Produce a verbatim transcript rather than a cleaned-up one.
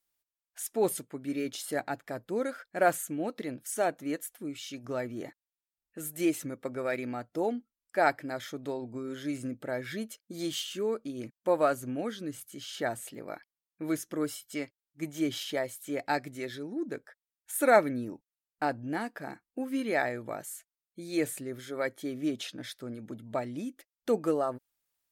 способ уберечься от которых рассмотрен в соответствующей главе. Здесь мы поговорим о том, как нашу долгую жизнь прожить еще и, по возможности, счастливо. Вы спросите, где счастье, а где желудок? Сравнил. Однако, уверяю вас, если в животе вечно что-нибудь болит, то голова